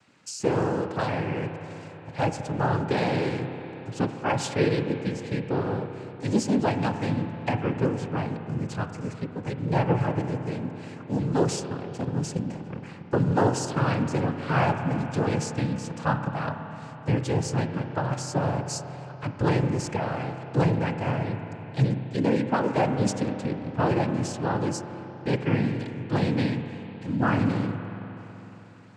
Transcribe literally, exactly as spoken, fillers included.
So tired. It's such a long day. I'm so frustrated with these people. It just seems like nothing ever goes right when we talk to these people. They never have anything. Well, most times, I don't want to say never, but most times they don't have many joyous things to talk about. They're just like, my boss sucks. I blame this guy, I blame that guy. And it, you know, you probably got used to it too. You probably got used to all this bickering, blaming, and whining.